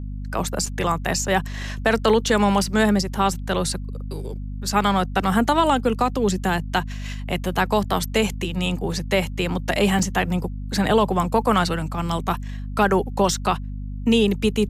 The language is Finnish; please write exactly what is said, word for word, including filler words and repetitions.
tässä tilanteessa. Ja Bertolucci on muun muassa myöhemmin sit haastatteluissa sanonut, että no hän tavallaan kyllä katuu sitä, että, että tämä kohtaus tehtiin niin kuin se tehtiin, mutta ei hän sitä niin kuin sen elokuvan kokonaisuuden kannalta kadu, koska niin piti